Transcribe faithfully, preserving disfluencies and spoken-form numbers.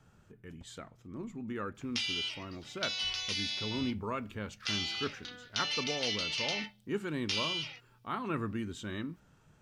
Eddie South. And those will be our tunes for this final set of these Kelowna broadcast transcriptions. At the ball, that's all. If it ain't love, I'll never be the same.